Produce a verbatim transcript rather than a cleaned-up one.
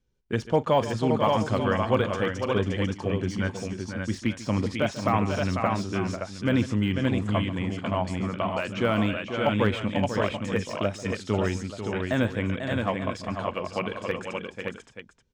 This podcast is all about uncovering what it takes to build a unicorn business. We speak to some of the best founders and ambassadors, many from unicorn companies, and ask them about their journey, operational insights, tips, lessons, stories, anything that can help us uncover what it takes.